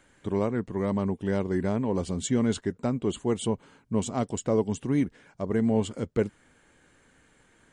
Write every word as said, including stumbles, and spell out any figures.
controlar el programa nuclear de Irán o las sanciones que tanto esfuerzo nos ha costado construir. Habremos eh, perdido